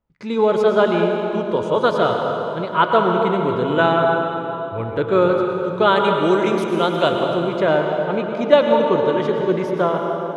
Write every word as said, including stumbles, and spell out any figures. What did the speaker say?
इतलीं वर्सां जालीं तूं तसोच आसा आनी आतां म्हूण कितें बदल्ला? म्हणटकच तुका आनी बोर्डिंग स्कुलांत घालपाचो विचार आमी कित्याक म्हूण करतलेशे तुका दिसता?